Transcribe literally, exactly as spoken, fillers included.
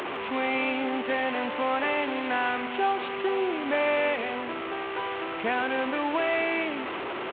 Swing ten and twenty, I'm just dreaming, counting the ways